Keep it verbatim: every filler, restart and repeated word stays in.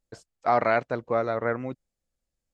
ahorrar tal cual, ahorrar mucho.